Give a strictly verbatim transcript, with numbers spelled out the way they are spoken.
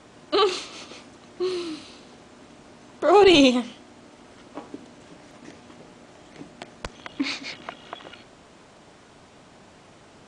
Brody.